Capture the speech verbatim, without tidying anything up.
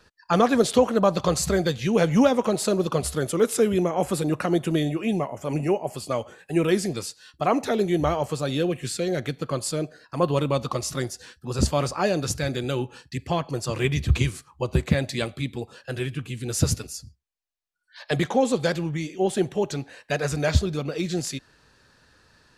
I'm not even talking about the constraint that you have. You have a concern with the constraint. So let's say we're in my office and you're coming to me and you're in my office. I'm in your office now and you're raising this. But I'm telling you in my office, I hear what you're saying. I get the concern. I'm not worried about the constraints because as far as I understand and know, departments are ready to give what they can to young people and ready to give in assistance. And because of that, it will be also important that as a national development agency,